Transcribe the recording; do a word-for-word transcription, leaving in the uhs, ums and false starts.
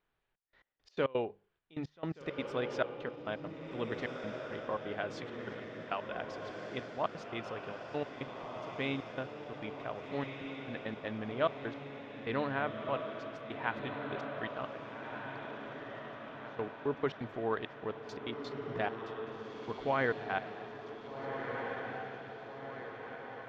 So in some states like South Carolina, the Libertarian Democratic Party has secured ballot access. In a lot of states like Illinois, Pennsylvania, I believe California, and, and, and many others, they don't have ballot access. They have to do this every time. So what we're pushing for is for the states that require that